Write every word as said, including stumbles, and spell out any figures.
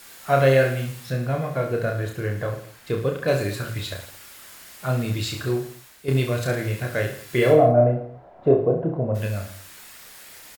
आदायारनि जोंगा-मागा गोदान रेस्टुरेन्टआव जोबोद गाज्रि सार्भिसआ। आंनि बिसिखौ एनिभार्सारिनि थाखाय बेयाव लांनानै जोबोद दुखु मोनदों आं।